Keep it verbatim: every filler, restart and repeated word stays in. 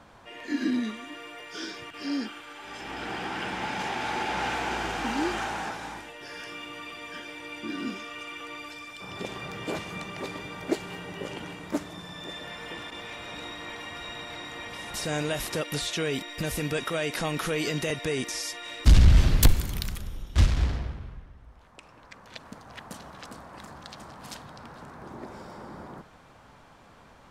Turn left up the street, nothing but grey concrete and deadbeats.